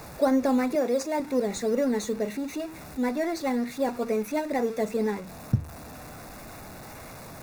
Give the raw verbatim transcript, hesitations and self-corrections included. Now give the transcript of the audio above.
Cuanto mayor es la altura sobre una superficie, mayor es la energía potencial gravitacional.